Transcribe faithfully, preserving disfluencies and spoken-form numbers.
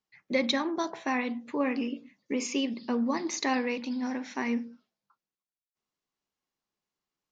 "The Jumbuck" fared poorly, received a one-star rating out of five.